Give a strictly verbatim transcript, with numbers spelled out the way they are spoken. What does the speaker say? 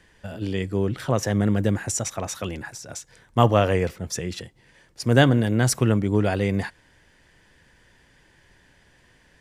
اللي يقول خلاص يعني ما دام حساس خلاص خليني حساس، ما ابغى اغير في نفسي اي شيء. بس ما دام ان الناس كلهم بيقولوا علي اني